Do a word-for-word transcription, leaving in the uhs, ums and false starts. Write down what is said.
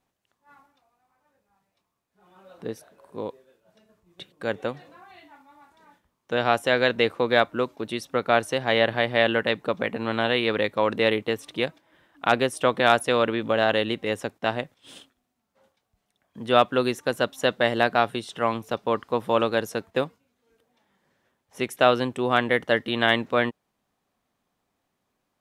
तो इसको ठीक करता हूँ। तो यहाँ से अगर देखोगे आप लोग कुछ इस प्रकार से higher high high low type का पैटर्न बना रहा है। ये ब्रेकआउट दिया, रिटेस्ट किया, आगे स्टॉक यहाँ से और भी बड़ा रैली दे सकता है। जो आप लोग इसका सबसे पहला काफ़ी स्ट्रॉन्ग सपोर्ट को फॉलो कर सकते हो six thousand two hundred thirty nine point